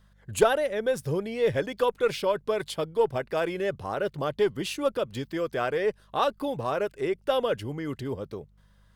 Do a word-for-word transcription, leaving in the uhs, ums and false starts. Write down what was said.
જ્યારે M S ધોનીએ helicopter shot પર છગ્ગો ફટકારીને ભારત માટે વિશ્વ કપ જીત્યો ત્યારે આખું ભારત એકતામાં ઝૂમી ઉઠ્યું હતું.